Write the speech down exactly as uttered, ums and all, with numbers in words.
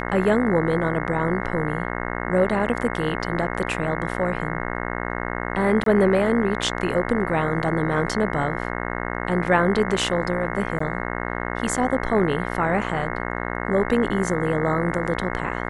A young woman on a brown pony rode out of the gate and up the trail before him. And when the man reached the open ground on the mountain above and rounded the shoulder of the hill, he saw the pony far ahead, loping easily along the little path.